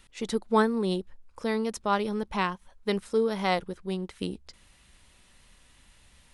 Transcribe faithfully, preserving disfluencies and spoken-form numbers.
She took one leap, clearing its body on the path, then flew ahead with winged feet.